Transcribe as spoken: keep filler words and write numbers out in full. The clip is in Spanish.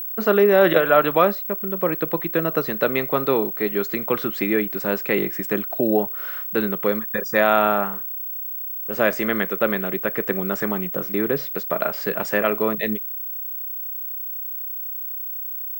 Esa es la idea. Ya, la, yo voy a decir, aprendo ahorita un poquito de natación también cuando que yo estoy con el subsidio y tú sabes que ahí existe el cubo donde uno puede meterse a... Pues a ver si me meto también ahorita que tengo unas semanitas libres, pues para hace- hacer algo en, en mi...